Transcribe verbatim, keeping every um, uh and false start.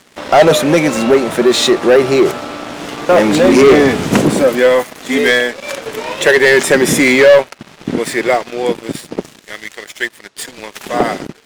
I know some niggas is waiting for this shit right here. What's up, here. What's up, y'all? G-Man. Check it out, Tell Me C E O. You're gonna see a lot more of us. You know what I mean? Coming straight from the two one five.